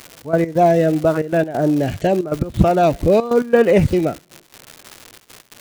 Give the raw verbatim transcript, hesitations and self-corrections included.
ولذا ينبغي لنا أن نهتم بالصلاة كل الاهتمام.